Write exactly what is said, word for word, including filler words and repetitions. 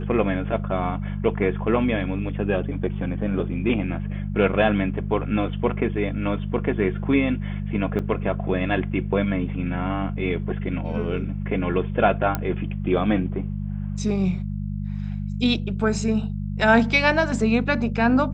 por lo menos acá, lo que es Colombia, vemos muchas de las infecciones en los indígenas, pero realmente por no es porque se no es porque se descuiden, sino que porque acuden al tipo de medicina eh, pues que no que no los trata efectivamente. Sí, y, y pues sí, ay, qué ganas de seguir platicando.